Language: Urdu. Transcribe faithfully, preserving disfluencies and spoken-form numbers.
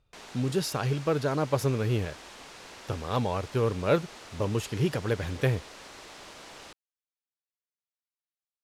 مجھے ساحل پر جانا پسند نہیں ہے۔ تمام عورتیں اور مرد بمشکل ہی کپڑے پہنتے ہیں۔